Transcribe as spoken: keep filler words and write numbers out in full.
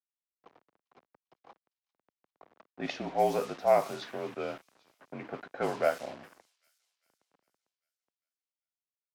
These two holes at the top is for the when you put the cover back on.